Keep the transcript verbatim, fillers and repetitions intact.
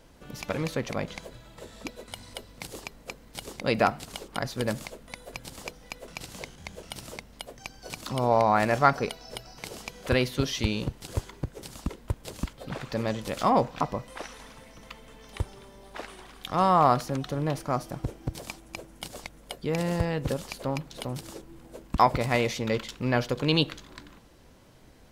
Mi se pare mișto ceva aici. Băi, da. Hai să vedem. Oh, enervant că e trei sus și nu putem merge. Oh, apă. Ah, se întâlnesc astea. Yeah, dirt, stone, stone. Ok, hai ieșim de aici. Nu ne ajută cu nimic.